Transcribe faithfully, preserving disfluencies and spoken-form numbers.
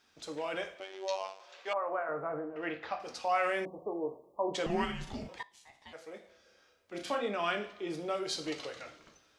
to ride it, but you are, you are aware of having to really cut the tyre in to sort of hold your carefully. But a twenty-nine is noticeably quicker.